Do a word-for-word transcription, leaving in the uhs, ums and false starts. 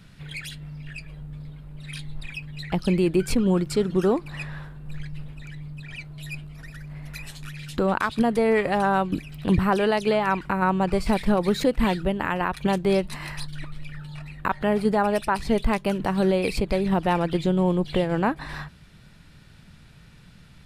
এখন দিয়ে দিচ্ছি মরিচের গুঁড়ো। তো আপনাদের ভালো লাগলে আমাদের সাথে অবশ্যই থাকবেন, আর আপনাদের আপনারা যদি আমাদের পাশে থাকেন তাহলে সেটাই হবে আমাদের জন্য অনুপ্রেরণা।